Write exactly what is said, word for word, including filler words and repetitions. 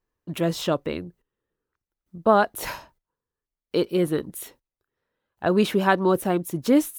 dress shopping. But it isn't. I wish we had more time to gist,